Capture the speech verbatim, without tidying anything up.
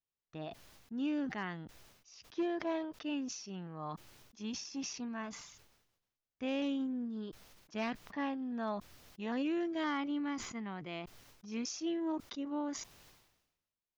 で乳がん、子宮がん検診を実施します。定員に若干の余裕がありますので、受診を希望する